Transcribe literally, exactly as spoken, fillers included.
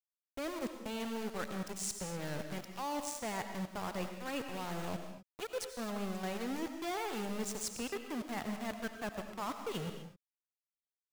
Then the family were in despair, and all sat and thought a great while. It was growing late in the day, and Missus Peterkin hadn't had her cup of coffee.